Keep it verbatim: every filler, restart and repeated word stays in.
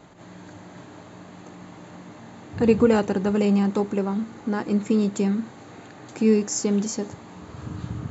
регулятор давления топлива на инфинити кью икс семьдесят